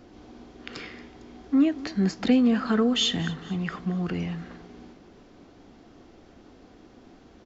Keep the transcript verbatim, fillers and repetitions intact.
Нет, настроение хорошее, а не хмурые.